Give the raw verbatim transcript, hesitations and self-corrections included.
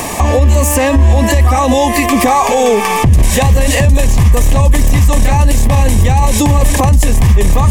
Und das Sam und der K M O kriegt ein K O. Ja, dein Image, das glaub ich dir so gar nicht, Mann. Ja, du hast Punches im Wach